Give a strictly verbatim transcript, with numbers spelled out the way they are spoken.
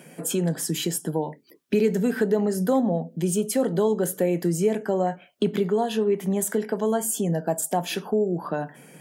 их существо. Перед выходом из дому визитер долго стоит у зеркала и приглаживает несколько волосинок, отставших у уха.